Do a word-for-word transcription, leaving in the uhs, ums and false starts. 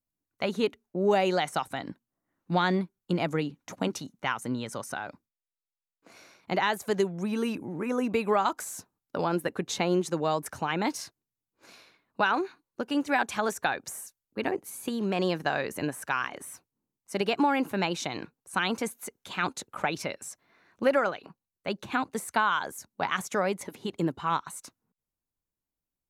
They hit way less often, one in every twenty thousand years or so. And as for the really, really big rocks, the ones that could change the world's climate, well, looking through our telescopes, we don't see many of those in the skies. So to get more information, scientists count craters. Literally, they count the scars where asteroids have hit in the past.